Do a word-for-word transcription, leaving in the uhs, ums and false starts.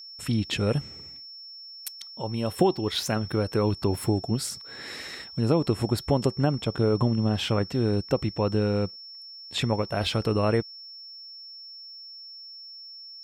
feature, ami a fotós szemkövető autofókusz, hogy az autofókusz pontot nem csak gombnyomással vagy tapipad simogatással tud arrébb,